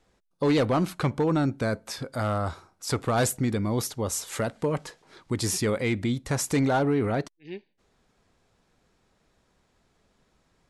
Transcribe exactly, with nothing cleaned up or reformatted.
Oh yeah, one component that uh, surprised me the most was Fretboard, which is your A B testing library, right? Mm-hmm.